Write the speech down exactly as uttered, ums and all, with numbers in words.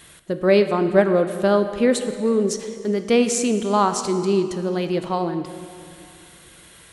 The brave von Brederode fell, pierced with wounds, and the day seemed lost indeed to the Lady of Holland.